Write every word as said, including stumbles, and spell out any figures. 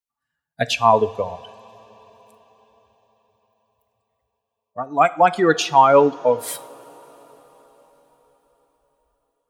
a child of God. Right? Like, like you're a child of